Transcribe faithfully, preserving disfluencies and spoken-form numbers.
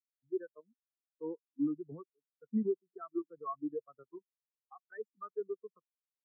भी रहता हूँ, तो मुझे बहुत तकलीफ होती है कि आप लोग का जवाब नहीं दे पाता, तो आप प्राइस की बात करें दोस्तों, सब